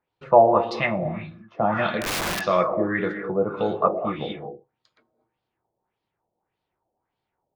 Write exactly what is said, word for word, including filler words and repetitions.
the fall of Taiwan, China again saw a period of political upheaval.